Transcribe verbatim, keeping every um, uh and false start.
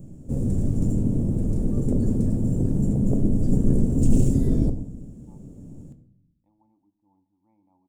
And when it was going to rain, I would